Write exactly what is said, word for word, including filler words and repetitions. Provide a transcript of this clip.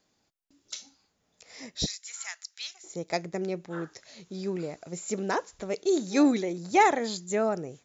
шестьдесят пенсии когда мне будет юлия восемнадцатого июля я рожденный